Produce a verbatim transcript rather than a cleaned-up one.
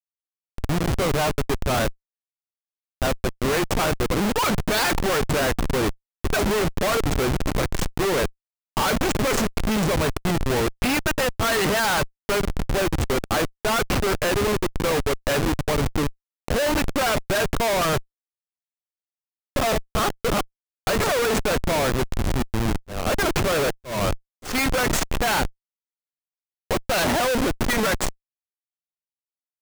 So have a good time. Have a great time. We went backwards, actually. That was part of it. Like, screw it. I'm just pressing keys on my keyboard. Even if I had friends to play with, I'm not sure anyone would know what anyone is doing. Holy crap, that car. I gotta race that car. I gotta try that car. T-Rex cat. What the hell is a T-Rex